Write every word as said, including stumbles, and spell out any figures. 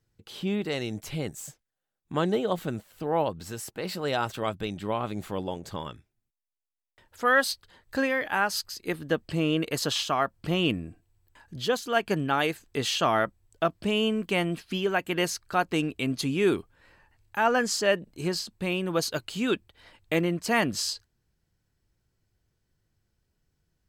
acute and intense. My knee often throbs, especially after I've been driving for a long time. First, Claire asks if the pain is a sharp pain. Just like a knife is sharp, a pain can feel like it is cutting into you. Alan said his pain was acute and intense.